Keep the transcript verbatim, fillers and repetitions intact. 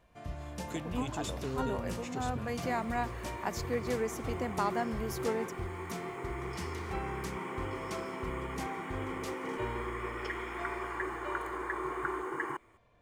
ভালো এবং এই যে আমরা আজকের যে রেসিপিতে বাদাম ইউজ করে